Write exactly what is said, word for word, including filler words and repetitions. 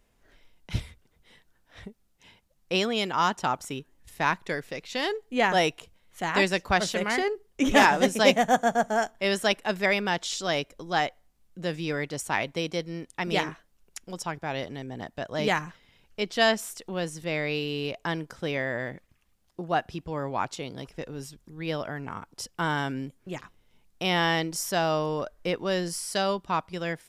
Alien autopsy, fact or fiction? Yeah. Like, fact there's a question mark. Yeah. yeah, it was like yeah. it was like a very much like let the viewer decide. They didn't. I mean, yeah. we'll talk about it in a minute, but like, yeah. it just was very unclear what people were watching, like if it was real or not. Um, yeah. And so it was so popular